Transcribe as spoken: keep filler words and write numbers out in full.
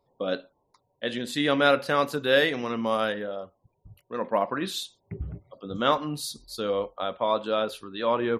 But as you can see, I'm out of town today in one of my uh, rental properties up in the mountains. So I apologize for the audio